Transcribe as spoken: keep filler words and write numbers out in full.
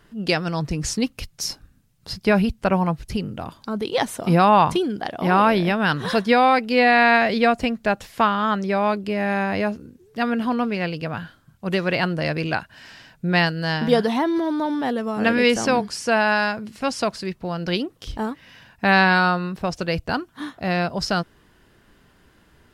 med någonting snyggt. Så att jag hittade honom på Tinder. Ja, det är så. Ja. Tinder. Oh, ja, jamen. Så att jag, jag tänkte att fan, jag, jag, ja, men honom vill jag ligga med. Och det var det enda jag ville. Men, bjöd du hem honom eller var nej, det liksom? Vi sågs, först sågs vi på en drink. Ja. Um, första dejten. Uh, och sen